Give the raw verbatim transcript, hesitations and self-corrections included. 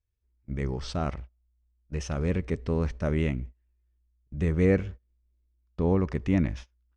de gozar, de saber que todo está bien, de ver todo lo que tienes,